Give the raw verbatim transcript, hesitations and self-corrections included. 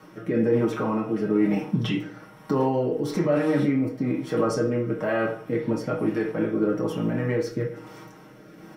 के अंदर ही उसका होना कोई ज़रूरी नहीं जी। तो उसके बारे में अभी मुफ्ती शहबाज साहब ने बताया, एक मसला कुछ देर पहले गुजरा था, उसमें मैंने भी अर्ज़ किया